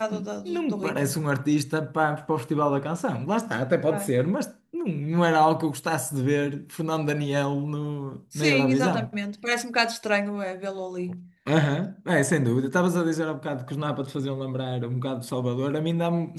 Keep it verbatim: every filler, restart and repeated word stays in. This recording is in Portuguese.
do, do, Não do me parece Rita. um artista para, para o Festival da Canção. Lá está, até pode Ah, ser, mas não, não era algo que eu gostasse de ver Fernando Daniel no, na sim, Eurovisão. exatamente. Parece um bocado estranho é, vê-lo ali. Aham, é, sem dúvida. Estavas a dizer há bocado que os Napa te faziam lembrar um bocado de Salvador. A mim dá-me